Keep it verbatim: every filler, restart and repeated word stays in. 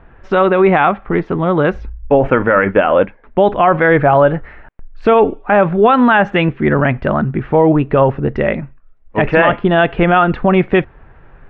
So there we have pretty similar lists. Both are very valid. Both are very valid. So I have one last thing for you to rank, Dylan, before we go for the day. Okay. Ex Machina came out in twenty fifteen.